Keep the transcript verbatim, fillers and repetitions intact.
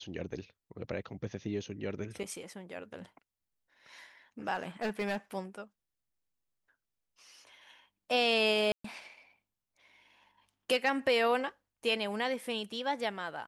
Es un Yordle. Me parezca un pececillo, es un Yordle. Sí, sí, es un Yordle. Vale, el primer punto. Eh, ¿Qué campeona tiene una definitiva llamada